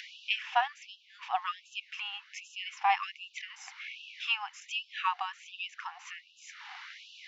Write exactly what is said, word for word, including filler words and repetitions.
If funds were moved around simply to satisfy auditors, he would still harbour serious concerns.